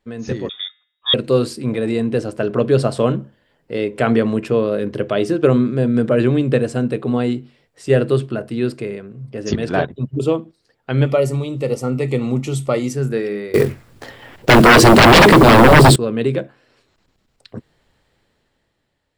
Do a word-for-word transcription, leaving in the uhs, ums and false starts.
Realmente Sí, por ciertos ingredientes, hasta el propio sazón, eh, cambia mucho entre países, pero me, me pareció muy interesante cómo hay ciertos platillos que, que se mezclan. similares. Incluso a mí me parece muy interesante que en muchos países de tanto de Centroamérica como de Sudamérica,